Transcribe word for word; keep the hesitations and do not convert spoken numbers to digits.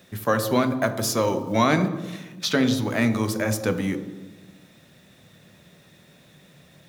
First one, episode one, Strangers with Angles, S W